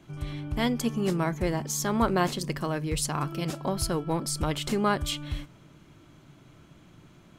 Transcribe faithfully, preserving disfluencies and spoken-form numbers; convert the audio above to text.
Then taking a marker that somewhat matches the color of your sock and also won't smudge too much,